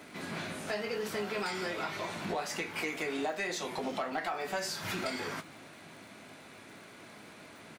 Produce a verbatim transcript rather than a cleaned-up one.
Parece que te están quemando debajo. Buah, es que, que, que dilate eso, como para una cabeza es flipante.